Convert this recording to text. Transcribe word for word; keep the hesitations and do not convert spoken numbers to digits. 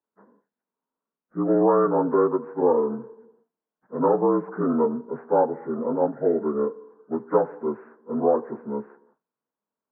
He will reign on David's throne, and over his kingdom, establishing and upholding it with justice and righteousness